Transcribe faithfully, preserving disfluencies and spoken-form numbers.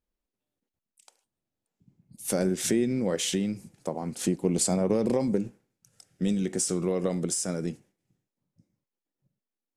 في ألفين وعشرين طبعا في كل سنة رويال رامبل. مين اللي كسب الرويال رامبل السنة دي؟